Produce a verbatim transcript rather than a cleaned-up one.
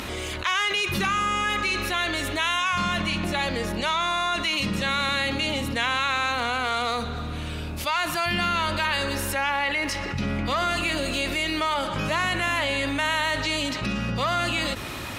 Anytime, the time is now, the time is now, the time is now. For so long I was silent. Oh, you giving more than I imagined. Oh, you.